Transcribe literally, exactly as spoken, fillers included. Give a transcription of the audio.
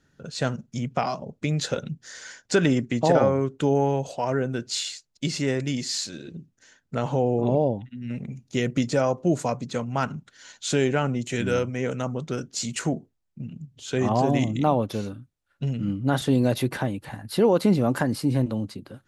像怡保、槟城，这里比哦较多华人的起一些历史，然后哦，嗯，也比较步伐比较慢，所以让你觉得嗯，没有那么的急促，嗯，所以这哦，那里，我觉得，嗯，嗯，那是应该去看一看。其实我挺喜欢看新鲜东西的。